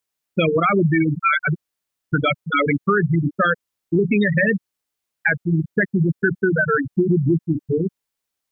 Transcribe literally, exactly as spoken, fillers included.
So what I would do is, I, introduction, I would encourage you to start looking ahead at the sections of Scripture that are included with this book.